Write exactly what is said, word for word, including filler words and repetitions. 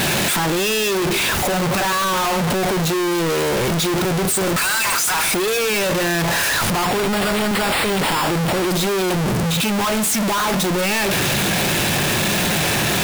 falei, comprar um pouco de, de produtos orgânicos na feira, uma coisa mais ou menos assim, sabe? Uma coisa de, de quem mora em cidade, né?